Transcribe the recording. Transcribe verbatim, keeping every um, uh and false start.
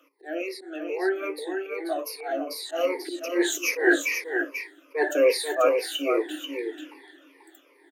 There is a memorial to him outside Saint Peter's Church. Better spot feud.